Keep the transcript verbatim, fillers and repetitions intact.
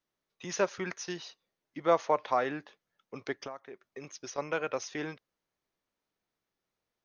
Dieser fühlt sich übervorteilt und beklagt insbesondere das fehlende